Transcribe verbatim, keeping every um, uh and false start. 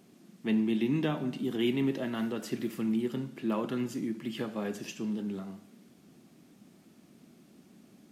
Wenn Melinda und Irene miteinander telefonieren, plaudern sie üblicherweise stundenlang.